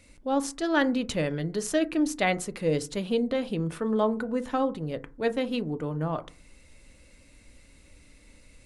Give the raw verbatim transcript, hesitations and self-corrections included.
While still undetermined, a circumstance occurs to hinder him from longer withholding it, whether he would or not.